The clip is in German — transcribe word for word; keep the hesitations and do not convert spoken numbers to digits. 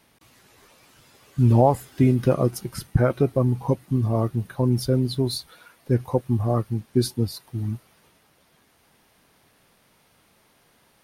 North diente als Experte beim Copenhagen-Konsensus der Copenhagen Business School.